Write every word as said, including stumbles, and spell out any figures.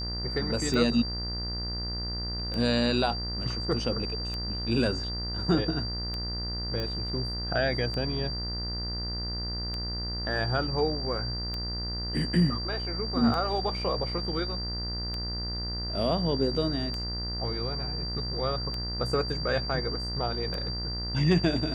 في فيلم بس الفيل الازرق. يعني آه لا، ما شفتوش قبل كده في الفيل الازرق. ماشي نشوف حاجة ثانية. آه هل هو طب ماشي نشوف هل هو بشرة بشرته بيضة؟ اه هو بيضاني عادي. هو بيضاني عادي ولا بس ما تشبه أي حاجة، بس ما علينا يعني.